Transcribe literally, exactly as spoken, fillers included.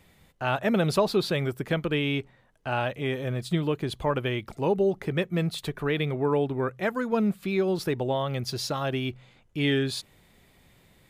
Uh, Eminem is also saying that the company uh, in its new look is part of a global commitment to creating a world where everyone feels they belong and society is